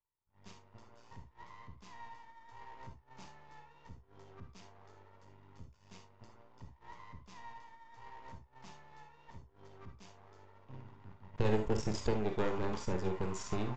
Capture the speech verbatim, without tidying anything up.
There is the system requirements, as you can see.